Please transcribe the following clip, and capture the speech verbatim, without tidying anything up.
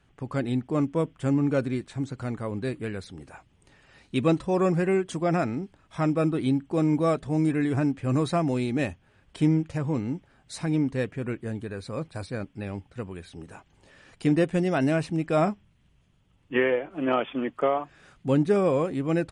북한 인권법 전문가들이 참석한 가운데 열렸습니다. 이번 토론회를 주관한 한반도 인권과 통일을 위한 변호사 모임의 김태훈 상임대표를 연결해서 자세한 내용 들어보겠습니다. 김 대표님 안녕하십니까? 예, 안녕하십니까? 먼저 이번에